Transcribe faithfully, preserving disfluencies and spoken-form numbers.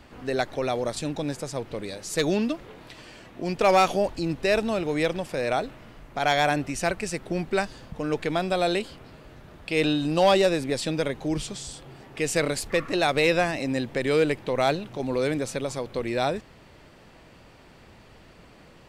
de la colaboración con estas autoridades. Segundo, un trabajo interno del gobierno federal para garantizar que se cumpla con lo que manda la ley, que no haya desviación de recursos, que se respete la veda en el periodo electoral, como lo deben de hacer las autoridades.